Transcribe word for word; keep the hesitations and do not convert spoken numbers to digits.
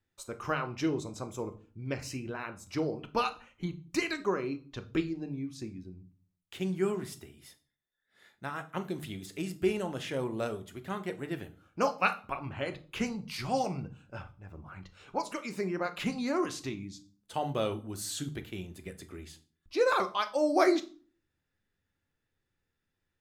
the crown jewels on some sort of messy lad's jaunt, but he did agree to be in the new season. King Eurystheus? Now, I'm confused. He's been on the show loads. We can't get rid of him. Not that bumhead. King John. Oh, never mind. What's got you thinking about King Eurystheus? Tombo was super keen to get to Greece. Do you know, I always...